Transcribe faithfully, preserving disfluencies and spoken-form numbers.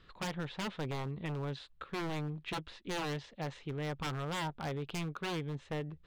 quite herself again, and was cooling Jup's ears as he lay upon her lap, I became grave and said,